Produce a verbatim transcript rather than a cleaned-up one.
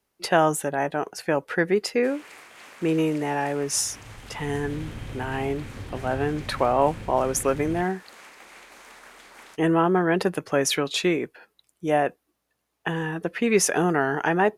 details that I don't feel privy to, meaning that I was ten, nine, eleven, twelve while I was living there. And Mama rented the place real cheap. Yet, uh, the previous owner, I might